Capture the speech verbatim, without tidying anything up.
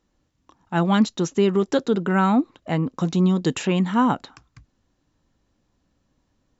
I want to stay rooted to the ground and continue to train hard.